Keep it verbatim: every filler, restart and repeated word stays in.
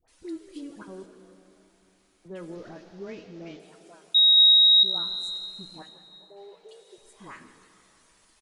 There were a great many of them. Last, he had a hole in his hand.